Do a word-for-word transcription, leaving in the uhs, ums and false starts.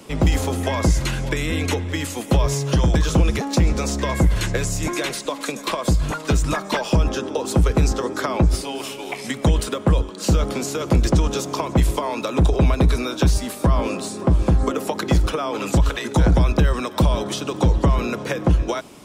Beef with us, they ain't got beef with us. They just wanna get chinged and stuff. N C gang stuck in cuffs. There's like a hundred ops of an Insta account. We go to the block, circling, circling, they still just can't be found. I look at all my niggas and I just see frowns. Where the fuck are these clowns? Fuck are they got round there in the car? We should've got round in the ped. Why?